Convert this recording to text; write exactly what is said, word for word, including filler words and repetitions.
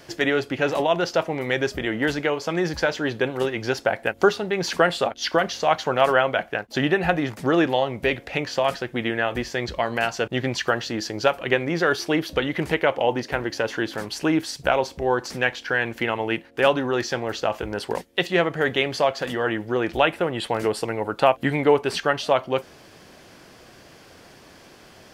This video is because a lot of this stuff when we made this video years ago, some of these accessories didn't really exist back then. First one being scrunch socks. Scrunch socks were not around back then. So you didn't have these really long, big pink socks like we do now. These things are massive. You can scrunch these things up. Again, these are Sleeps, but you can pick up all these kind of accessories from Sleeps, Battle Sports, Next Trend, Phenom Elite. They all do really similar stuff in this world. If you have a pair of game socks that you already really like though, and you just want to go with something over top, you can go with the scrunch sock look.